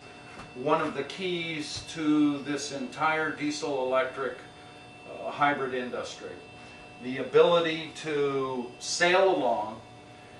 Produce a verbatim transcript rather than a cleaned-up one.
One of the keys to this entire diesel-electric uh, hybrid industry. The ability to sail along